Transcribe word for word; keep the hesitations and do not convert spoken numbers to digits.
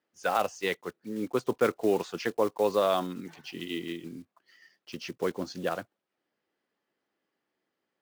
Zarsi, ecco, in questo percorso c'è qualcosa, mhmm, che ci ci ci puoi consigliare?